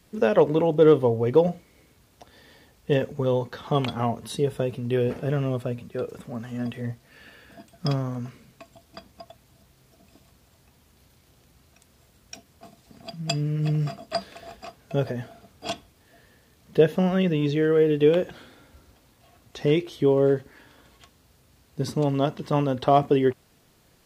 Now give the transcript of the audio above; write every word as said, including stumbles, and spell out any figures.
Give that a little bit of a wiggle. It will come out. See if I can do it. I don't know if I can do it with one hand here. Um, mm, okay. Definitely the easier way to do it. Take your, this little nut that's on the top of your